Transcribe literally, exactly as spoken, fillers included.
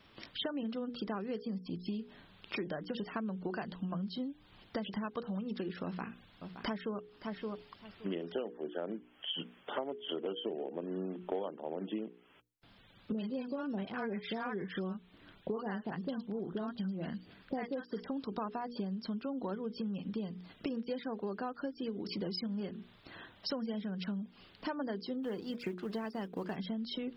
声明中提到越境袭击，指的就是他们果敢同盟军，但是他不同意这一说法。他说，他说，缅政府想指他们指的是我们果敢同盟军。缅甸官媒二月十二日说，果敢反政府武装成员在这次冲突爆发前从中国入境缅甸，并接受过高科技武器的训练。宋先生称，他们的军队一直驻扎在果敢山区，